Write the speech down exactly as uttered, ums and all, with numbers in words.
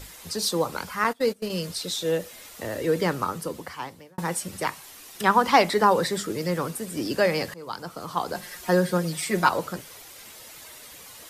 支持我嘛，他最近其实呃有点忙，走不开，没办法请假。然后他也知道我是属于那种自己一个人也可以玩得很好的，他就说你去吧，我可能